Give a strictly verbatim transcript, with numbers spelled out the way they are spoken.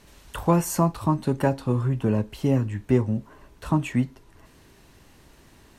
trois cent trente-quatre rue de la Pierre du Perron, trente-huit,